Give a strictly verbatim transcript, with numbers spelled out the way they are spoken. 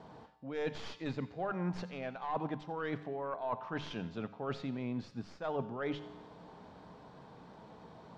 which is important and obligatory for all Christians. And of course, he means the celebration